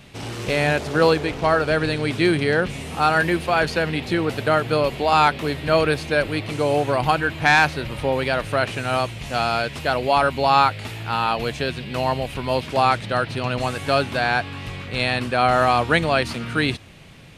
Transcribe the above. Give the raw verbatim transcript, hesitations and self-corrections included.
and it's a really big part of everything we do here. On our new five seventy-two with the dart billet block, we've noticed that we can go over one hundred passes before we got to freshen it up. Uh, it's got a water block, uh, which isn't normal for most blocks. Dart's the only one that does that, and our uh, ring life's increased.